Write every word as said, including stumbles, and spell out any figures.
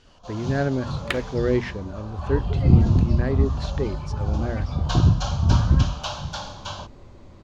The unanimous declaration of the thirteen United States of America.